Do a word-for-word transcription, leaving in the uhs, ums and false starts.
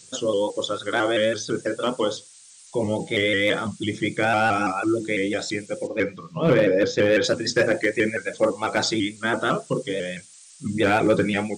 o cosas graves, etcétera, pues como que amplifica lo que ella siente por dentro, ¿no? Ese, esa tristeza que tiene de forma casi innata, porque ya lo tenía muy